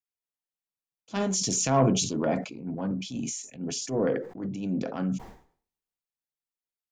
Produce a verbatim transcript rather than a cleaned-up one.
Plans to salvage the wreck in one piece and restore it were deemed unfeasible.